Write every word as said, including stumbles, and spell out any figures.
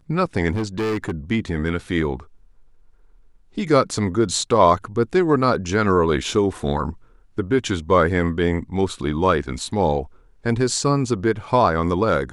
Nothing in his day could beat him in a field. He got some good stock, but they were not generally show form, the bitches by him being mostly light and small, and his sons a bit high on the leg.